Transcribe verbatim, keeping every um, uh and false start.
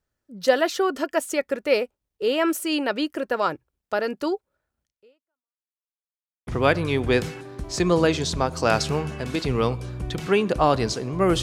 जलशोधकस्य कृते A M C नवीकृतवान्, परन्तु providing you with simulation smart classroom and meeting room to bring the audience immerse